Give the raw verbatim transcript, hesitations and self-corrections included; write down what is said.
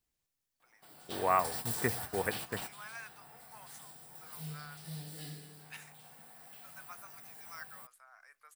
Wow, qué fuerte. Animales de tu- un oso, un orangutan. Entonces pasan muchísimas cosas. Entonces